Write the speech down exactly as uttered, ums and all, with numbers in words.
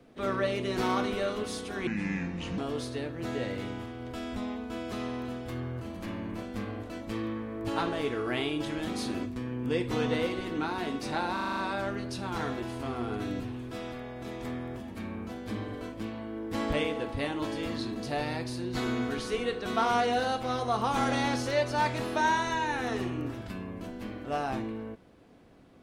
Operating audio streams most every day. I made arrangements and liquidated my entire retirement fund. Paid the penalties and taxes and proceeded to buy up all the hard assets I could find. Like